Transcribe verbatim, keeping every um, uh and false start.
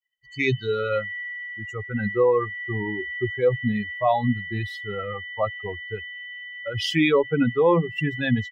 kid uh, which opened a door to, to help me found this uh, quadcopter. Uh, she opened a door, his name is